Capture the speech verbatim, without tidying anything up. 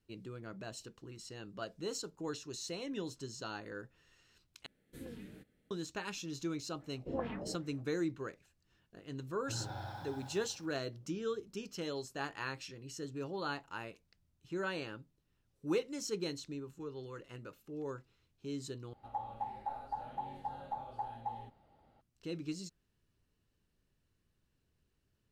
and doing our best to please him. But this, of course, was Samuel's desire. This passion is doing something, something very brave. And the verse that we just read deal, details that action. He says, behold, I, I, here I am, witness against me before the Lord and before his anointed. Okay, because he's